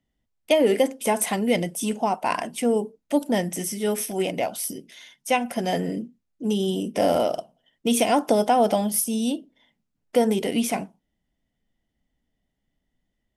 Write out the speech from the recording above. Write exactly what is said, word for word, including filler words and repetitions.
要有一个比较长远的计划吧，就不能只是就敷衍了事，这样可能你的你想要得到的东西跟你的预想